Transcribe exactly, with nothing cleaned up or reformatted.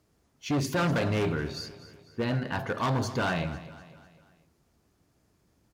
She is found by neighbors, then, after almost dying.